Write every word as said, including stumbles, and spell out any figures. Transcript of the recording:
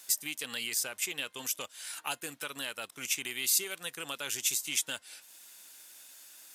Действительно, есть сообщение о том, что от интернета отключили весь Северный Крым, а также частично